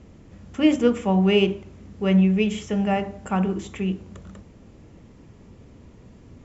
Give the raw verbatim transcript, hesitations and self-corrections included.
please look for Wade when you reach Sungei Kadut Street